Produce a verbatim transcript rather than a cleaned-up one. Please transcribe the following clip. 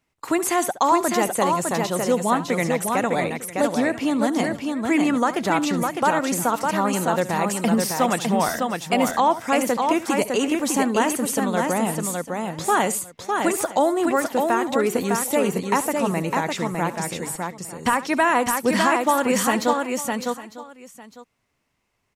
Quince has all Quince the jet-setting essentials you'll want for your next getaway, next getaway. Like European like linen, European premium luggage options, luggage buttery options, soft buttery Italian leather bags, and, and so much more. So much more. And is all priced at fifty to eighty percent less than similar brands. Plus, Plus, Quince only Quince works with factories that use safe and ethical manufacturing practices. Pack your bags with high-quality essentials.